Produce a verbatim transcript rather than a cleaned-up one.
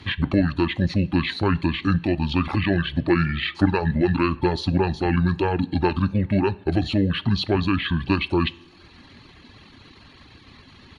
Depois das consultas feitas em todas as regiões do país, Fernando André, da Segurança Alimentar e da Agricultura, avançou os principais eixos destas